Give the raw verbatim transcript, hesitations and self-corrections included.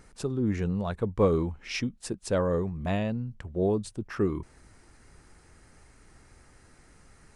Its illusion, like a bow, shoots its arrow, man, towards the true.